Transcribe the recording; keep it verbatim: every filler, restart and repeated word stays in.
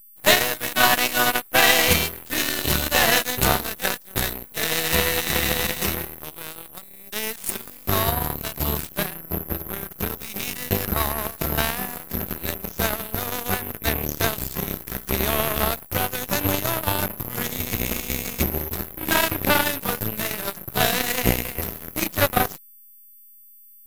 Everybody gonna pray to that stronger judgment day. Oh, well, one day soon all that will stand, his words will be heeded in all the land. And men shall know and men shall see, we all are brothers and we all are free. Mankind was made of clay, each of us